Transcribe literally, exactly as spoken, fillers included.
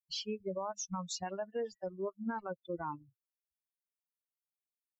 Així llavors noms cèlebres de l'urna electoral.